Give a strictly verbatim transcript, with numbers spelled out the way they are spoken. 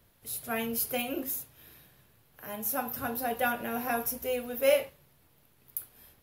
strange things, and sometimes I don't know how to deal with it.